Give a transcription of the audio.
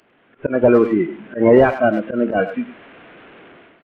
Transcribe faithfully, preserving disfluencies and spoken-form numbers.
Sénégalais aussi da nga yaakaar ne Sénégal ci